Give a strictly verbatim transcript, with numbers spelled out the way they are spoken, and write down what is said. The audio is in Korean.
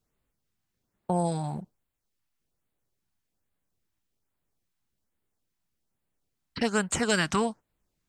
어, 최근, 최근에도?